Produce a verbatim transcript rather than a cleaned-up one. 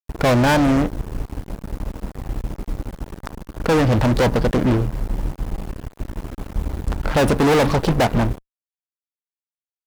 ก่อนหน้านี้ก็ยังเห็นทำตัวปกติอยู่ใครจะไปรู้หรอกเขาคิดแบบนั้น